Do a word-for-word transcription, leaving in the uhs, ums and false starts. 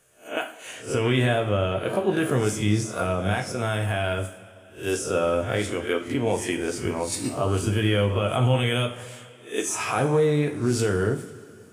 So we have uh, a couple different whiskeys. Uh, Max and I have this, uh, I guess we'll, people won't see this, we don't publish the video, but I'm holding it up. It's Highway Reserve